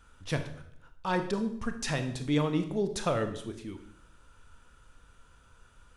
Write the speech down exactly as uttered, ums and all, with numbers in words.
Gentlemen, I don't pretend to be on equal terms with you.